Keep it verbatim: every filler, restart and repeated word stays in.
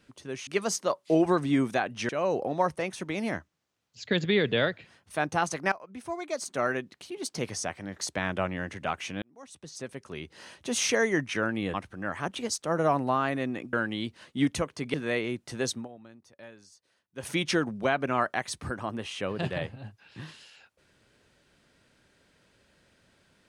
to the sh- give us the overview of that show. Omar, thanks for being here. It's great to be here, Derek. Fantastic. Now, before we get started, can you just take a second and expand on your introduction? And more specifically, just share your journey as an entrepreneur. How'd you get started online and journey you took to get today to this moment as the featured webinar expert on this show today?